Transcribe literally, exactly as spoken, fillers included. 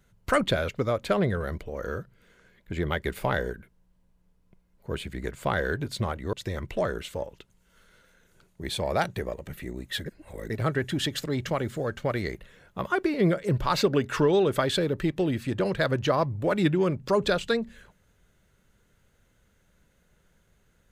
protest without telling your employer, because you might get fired. Of course, if you get fired, it's not yours, it's the employer's fault. We saw that develop a few weeks ago. eight hundred, two six three, two four two eight. Am I being impossibly cruel if I say to people, if you don't have a job, what are you doing protesting?